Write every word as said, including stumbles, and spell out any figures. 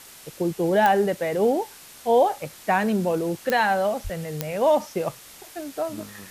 cultural de Perú o están involucrados en el negocio. Entonces,